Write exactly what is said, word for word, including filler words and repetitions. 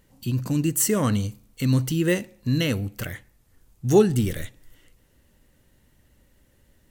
in condizioni emotive neutre. Vuol dire